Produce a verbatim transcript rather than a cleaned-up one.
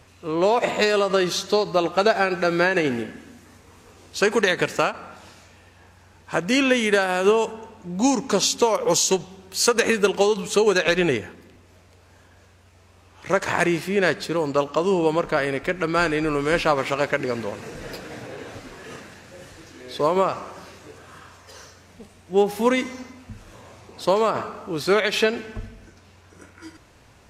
loo xeeladaysto dalqada aan dhammaanaynin say ku dhici kartaa haddii la yidhaahdo guur kastoo cusub saddexdii dalqadood soo wada celinaya rag xariifiina jiro on dalqaduhuba marka ayna ka dhammaanaynin oo meeshaaba shaqo ka dhigan doona sooma wuu furi sooma wuu soo ceshan